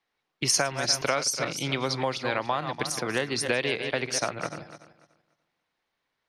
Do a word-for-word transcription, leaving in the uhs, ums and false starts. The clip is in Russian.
И самые страстные и невозможные романы представлялись Дарье Александровне.